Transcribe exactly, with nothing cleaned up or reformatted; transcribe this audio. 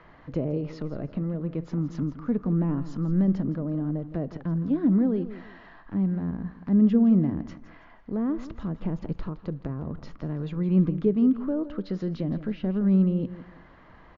day so that I can really get some some critical mass, some momentum going on it. But um, yeah, I'm really I'm uh, I'm enjoying that. Last podcast I talked about that I was reading The Giving Quilt, which is a Jennifer Chiaverini